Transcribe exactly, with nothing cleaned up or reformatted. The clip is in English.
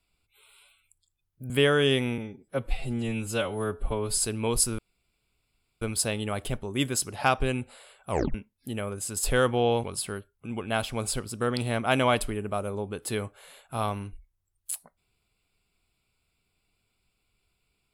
varying opinions that were posted, most of them saying, you know, I can't believe this would happen. Oh, you know, this is terrible. What's her National Weather Service of Birmingham? I know I tweeted about it a little bit too. Um,